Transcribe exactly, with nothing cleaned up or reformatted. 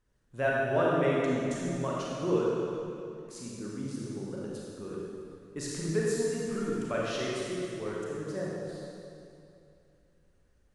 That one may do too much good, exceed the reasonable limits of good, is convincingly proved by Shakespeare's words and examples.